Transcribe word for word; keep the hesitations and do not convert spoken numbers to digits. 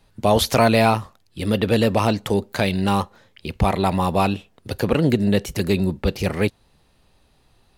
በአውስትራሊያ የመድበለ ባህል ተወካይና የፓርላማ አባል በክብር እንግድነት የተገኙበት ኢሬቻ